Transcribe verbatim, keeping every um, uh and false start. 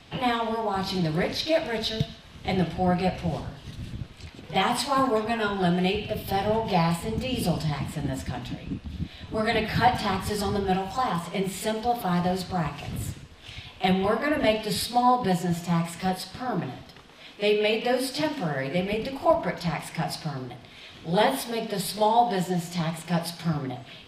Now we're watching the rich get richer and the poor get poorer. That's why we're going to eliminate the federal gas and diesel tax in this country. We're going to cut taxes on the middle class and simplify those brackets. And we're going to make the small business tax cuts permanent. They made those temporary. They made the corporate tax cuts permanent. Let's make the small business tax cuts permanent.